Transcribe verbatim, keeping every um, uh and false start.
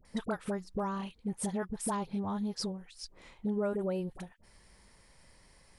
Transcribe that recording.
took her for his bride, and set her beside him on his horse, and rode away with her.